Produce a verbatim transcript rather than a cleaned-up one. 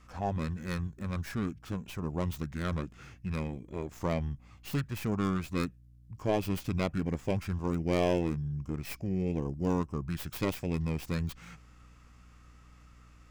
common, and, and I'm sure it sort of runs the gamut, you know, uh, from sleep disorders that cause us to not be able to function very well and go to school or work or be successful in those things,